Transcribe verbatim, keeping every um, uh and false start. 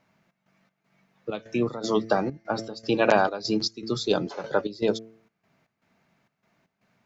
L'actiu resultant es destinarà a les institucions de previsió social.